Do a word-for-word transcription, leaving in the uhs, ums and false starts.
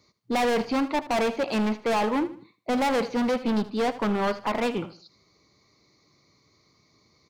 La versión que aparece en este álbum es la versión definitiva con nuevos arreglos.